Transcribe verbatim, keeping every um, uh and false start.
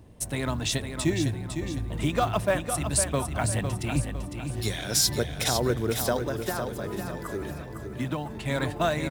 Staying on the ship too, and he got a fancy bespoke identity. Yes, but Kalrid would have felt left out if I didn't include him. You don't care if I